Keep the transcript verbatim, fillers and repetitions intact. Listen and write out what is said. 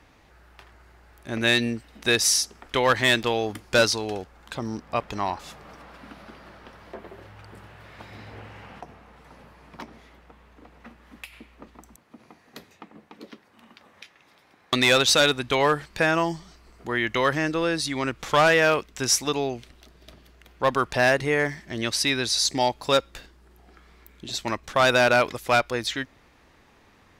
And then this door handle bezel will come up and off. On the other side of the door panel, where your door handle is, you want to pry out this little rubber pad here, and you'll see there's a small clip. You just want to pry that out with a flat blade screw.